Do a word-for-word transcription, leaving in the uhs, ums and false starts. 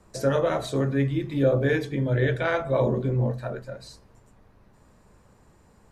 اضطراب افسردگی، دیابت، بیماری قلب و عروقی مرتبط است.